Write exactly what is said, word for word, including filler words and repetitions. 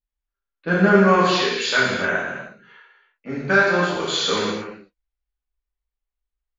The number of ships and men in battles was soon